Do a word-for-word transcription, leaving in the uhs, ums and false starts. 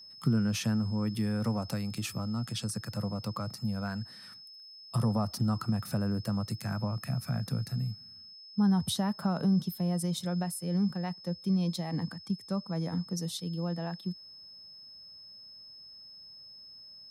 Különösen, hogy rovataink is vannak, és ezeket a rovatokat nyilván a rovatnak megfelelő tematikával kell feltölteni. Manapság, ha önkifejezésről beszélünk, a legtöbb tinédzsernek a TikTok vagy a közösségi oldalak jut.